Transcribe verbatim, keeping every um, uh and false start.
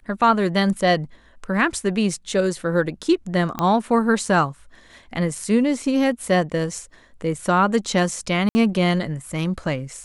Her father then said, "Perhaps the beast chose for her to keep them all for herself." And as soon as he had said this, they saw the chest standing again in the same place.